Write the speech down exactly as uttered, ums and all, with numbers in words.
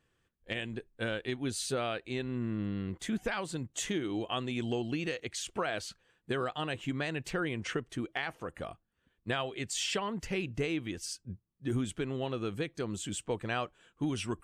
And uh, it was uh, in two thousand two on the Lolita Express. They were on a humanitarian trip to Africa. Now, it's Shantae Davis, who's been one of the victims who's spoken out, who was rec-